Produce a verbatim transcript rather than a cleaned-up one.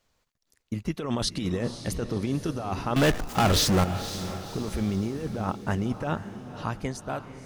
Il titolo maschile è stato vinto da Ahmet Arslan, quello femminile da Anita Haakenstad